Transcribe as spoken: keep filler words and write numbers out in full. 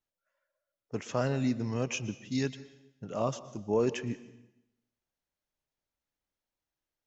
But finally the merchant appeared and asked the boy to